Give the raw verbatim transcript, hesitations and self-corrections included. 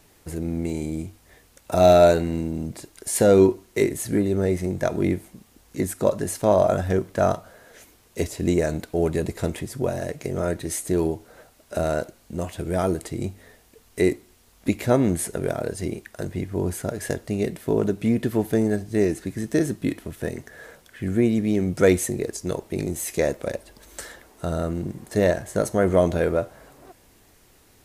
than me, and so it's really amazing that we've it's got this far, and I hope that Italy and all the other countries where gay marriage is still uh, not a reality, it becomes a reality and people start accepting it for the beautiful thing that it is, because it is a beautiful thing. We should really be embracing it, not being scared by it. Um, so yeah, so that's my rant over.